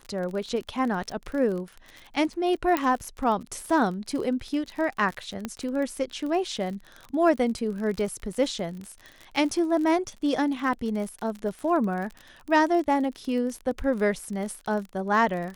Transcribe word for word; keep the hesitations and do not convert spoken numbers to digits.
factor which it cannot approve, and may perhaps prompt some to impute her actions to her situation more than to her dispositions, and to lament the unhappiness of the former rather than accuse the perverseness of the latter.